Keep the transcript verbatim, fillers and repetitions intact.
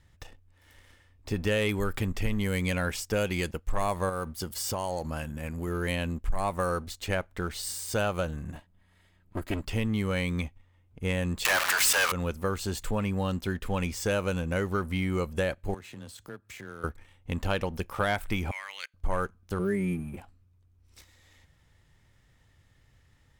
Today we're continuing in our study of the Proverbs of Solomon, and we're in Proverbs chapter seven. We're continuing in chapter seven with verses twenty-one through twenty-seven, an overview of that portion of scripture entitled The Crafty Harlot, Part three.